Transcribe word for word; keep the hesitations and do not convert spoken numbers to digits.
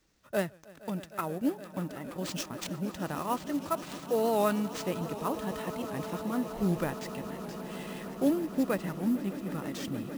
Äh, und Augen und einen großen schwarzen Hut hat er auch auf dem Kopf. Und wer ihn gebaut hat, hat ihn einfach mal Hubert genannt. Um Hubert herum liegt überall Schnee.